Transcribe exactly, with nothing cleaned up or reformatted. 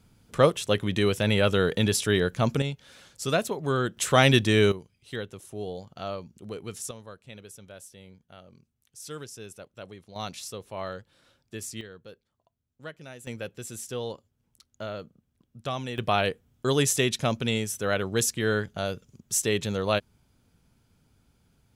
approach like we do with any other industry or company. So that's what we're trying to do here at The Fool uh, with, with some of our cannabis investing um, services that, that we've launched so far this year. But recognizing that this is still uh, dominated by early stage companies, they're at a riskier uh, stage in their life.